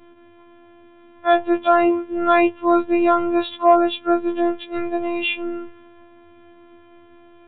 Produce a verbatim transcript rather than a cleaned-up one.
At the time, Knight was the youngest college president in the nation.